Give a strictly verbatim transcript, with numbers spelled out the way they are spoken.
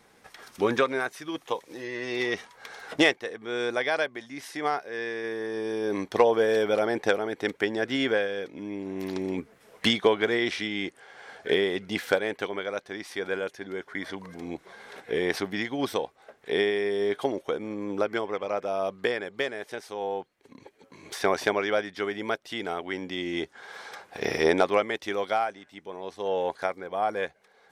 Buongiorno innanzitutto. E... Niente, la gara è bellissima, eh, prove veramente, veramente impegnative, mh, Pico Greci è differente come caratteristica delle altre due qui su, eh, su Viticuso, e comunque mh, l'abbiamo preparata bene, bene nel senso siamo, siamo arrivati giovedì mattina, quindi eh, naturalmente i locali tipo, non lo so, Carnevale,